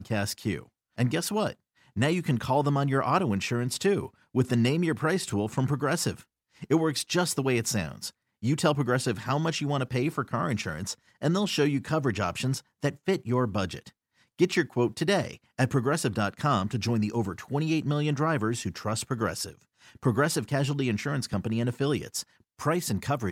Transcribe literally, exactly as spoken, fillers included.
Podcast Q. And guess what? Now you can call them on your auto insurance too with the Name Your Price tool from Progressive. It works just the way it sounds. You tell Progressive how much you want to pay for car insurance, and they'll show you coverage options that fit your budget. Get your quote today at Progressive dot com to join the over twenty-eight million drivers who trust Progressive. Progressive Casualty Insurance Company and Affiliates. Price and coverage.